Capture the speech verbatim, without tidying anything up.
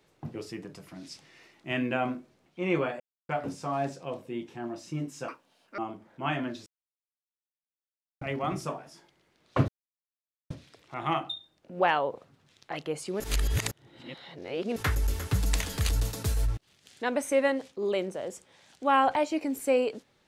You'll see the difference. And um, anyway, about the size of the camera sensor. Um, my image is A one size. Haha. Well, I guess you would. Yep. Number seven, lenses. Well, as you can see,